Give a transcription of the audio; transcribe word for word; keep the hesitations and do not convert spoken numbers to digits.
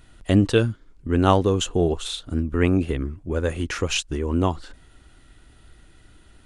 Enter Rinaldo's horse and bring him whether he trust thee or not.